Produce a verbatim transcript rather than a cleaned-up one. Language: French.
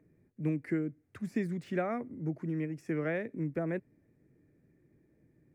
Donc euh, tous ces outils-là, beaucoup numériques c'est vrai, nous permettent